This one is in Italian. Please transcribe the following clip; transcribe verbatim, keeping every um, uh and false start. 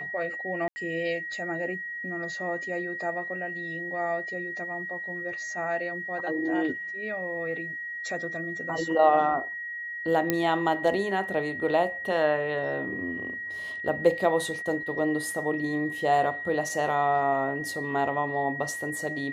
qualcuno che, cioè, magari, non lo so, ti aiutava con la lingua o ti aiutava un po' a conversare, un po' Al- adattarti o eri, cioè, totalmente da sola? Allora, la mia madrina, tra virgolette, ehm, la beccavo soltanto quando stavo lì in fiera, poi la sera, insomma, eravamo abbastanza liberi.